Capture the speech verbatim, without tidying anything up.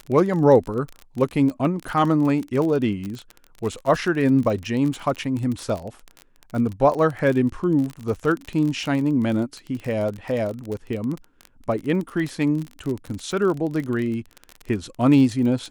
William Roper, looking uncommonly ill at ease, was ushered in by James Hutching himself, and the butler had improved the thirteen shining minutes he had had with him by increasing to a considerable degree his uneasiness